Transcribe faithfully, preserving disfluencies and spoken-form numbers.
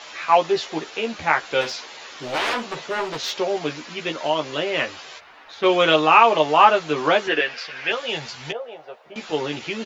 how this would impact us long before the storm was even on land. So it allowed a lot of the residents, millions, millions of people in Houston,